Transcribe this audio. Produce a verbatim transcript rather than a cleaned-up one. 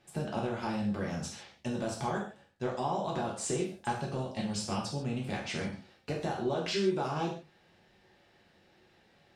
than other high-end brands. And the best part? They're all about safe, ethical, and responsible manufacturing. Get that luxury vibe